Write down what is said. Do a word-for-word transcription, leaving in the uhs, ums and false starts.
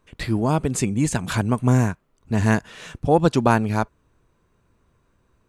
ถือว่าเป็นสิ่งที่สำคัญมากๆนะฮะเพราะว่าปัจจุบันครับ